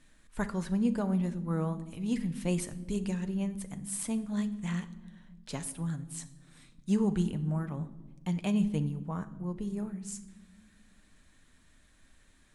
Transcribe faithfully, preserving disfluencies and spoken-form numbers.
Freckles, when you go into the world, if you can face a big audience and sing like that just once, you will be immortal, and anything you want will be yours.